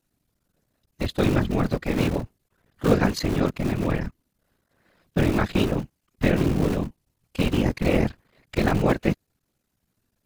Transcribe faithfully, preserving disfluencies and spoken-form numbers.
Estoy más muerto que vivo. Ruega al Señor que me muera. Pero imagino, pero ninguno, que iría a creer que la muerte